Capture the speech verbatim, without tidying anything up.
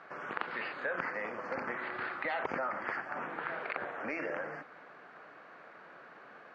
Something, something, get some leaders